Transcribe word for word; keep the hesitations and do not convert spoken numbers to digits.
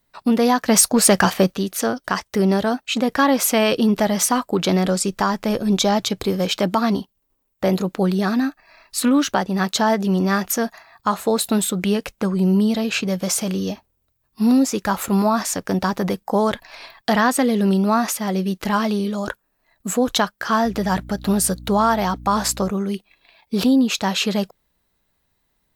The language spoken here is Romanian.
unde ea crescuse ca fetiță, ca tânără și de care se interesa cu generozitate în ceea ce privește banii. Pentru Poliana, slujba din acea dimineață a fost un subiect de uimire și de veselie. Muzica frumoasă cântată de cor, razele luminoase ale vitraliilor, vocea caldă dar pătrunzătoare a pastorului, liniștea și rec-